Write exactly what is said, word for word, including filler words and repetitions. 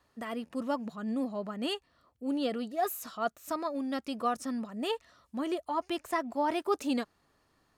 इमानदारीपूर्वक भन्नु हो भने, उनीहरू यस हदसम्म उन्नति गर्छन् भन्ने मैले अपेक्षा गरेको थिइनँ।